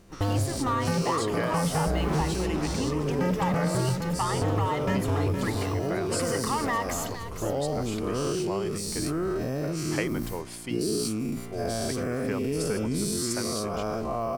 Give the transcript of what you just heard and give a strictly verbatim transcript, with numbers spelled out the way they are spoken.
Peace of mind back in car shopping by putting you in the driver's seat to find a ride that's right for you. Because at CarMax, actually declining getting payment or fee or making you feel that they want some incentive.